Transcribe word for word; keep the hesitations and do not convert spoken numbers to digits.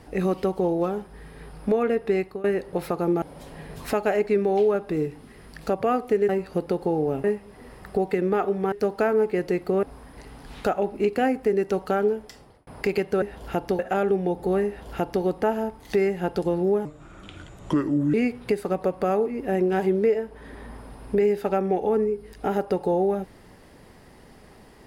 E hotoko ua, mole pe koe o whakama. Whaka eki mo ua pe, ka pau tene ai hotoko ua. Ko ke mau mai tokanga ke te koe, ka o ikai tene tokanga, ke ke toi hatoko alu mo koe, hatoko taha pe hatoko ua. I ke whakapapau i ai ngahi mea, me he whakamooni a hatoko ua.